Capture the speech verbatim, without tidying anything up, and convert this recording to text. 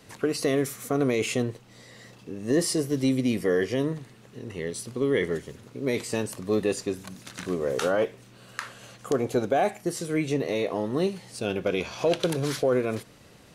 Pretty standard for Funimation. This is the D V D version, and here's the Blu-ray version. It makes sense, the blue disc is the Blu-ray, right? According to the back, this is region A only, so anybody hoping to import it on